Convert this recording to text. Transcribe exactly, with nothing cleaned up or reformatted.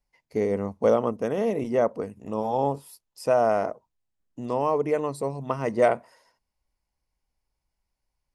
que nos pueda mantener y ya, pues no, o sea, no abrían los ojos más allá